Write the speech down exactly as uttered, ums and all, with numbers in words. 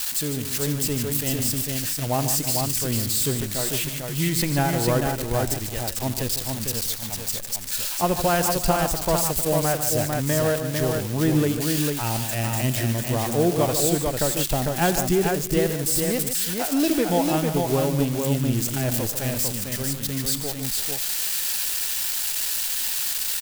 two in Dream Team, Fantasy, and one sixty-three in Supercoach, using that aerobic aerobic contest, contest, contest. Other players to tie up across the format: Zach Merritt, Jordan Ridley, um, and Andrew McGrath all got a Supercoach ton, as did Devin Smith. A little bit more underwhelming in his A F L Fantasy and Dream Team score.